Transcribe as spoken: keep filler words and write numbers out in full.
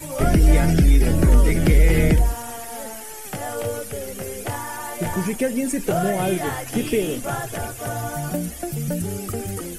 Y aquí después de que escuché que alguien se tomó algo. ¿Qué pedo?